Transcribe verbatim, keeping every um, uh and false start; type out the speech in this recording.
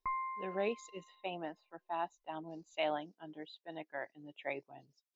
The race is famous for fast downwind sailing under spinnaker in the trade winds.